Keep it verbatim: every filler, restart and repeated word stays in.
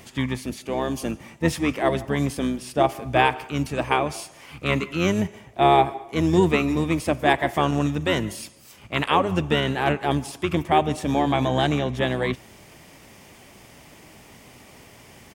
due to some storms. And this week I was bringing some stuff back into the house. And in uh, in moving, moving stuff back, I found one of the bins. And out of the bin, I, I'm speaking probably to more of my millennial generation.